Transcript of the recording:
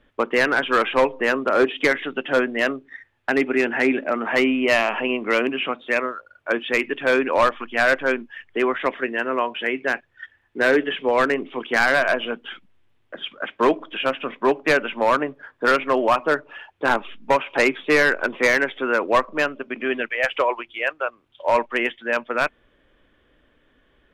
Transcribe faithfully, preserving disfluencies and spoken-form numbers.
but then as a result, then the outskirts of the town, then anybody on high on high uh, hanging ground, as such, then outside the town or Falkirra town, they were suffering then alongside that. Now this morning, Falkirra, as it it's, it's broke, the system's broke there this morning. There is no water. They have bus pipes there. In fairness to the workmen, they've been doing their best all weekend, and all praise to them for that.